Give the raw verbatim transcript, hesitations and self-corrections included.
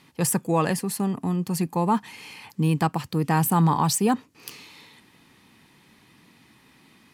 jossa kuolleisuus on, on tosi kova, niin tapahtui tämä sama asia.